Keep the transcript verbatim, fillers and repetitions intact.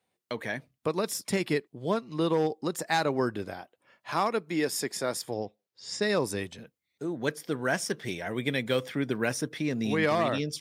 Okay. But let's take it one little, let's add a word to that. How to be a successful sales agent. Ooh, what's the recipe? Are we going to go through the recipe and the we ingredients?